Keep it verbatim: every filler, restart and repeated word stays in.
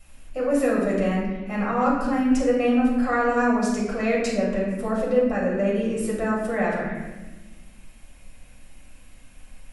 It was over then, and all claim to the name of Carlyle was declared to have been forfeited by the Lady Isabel forever.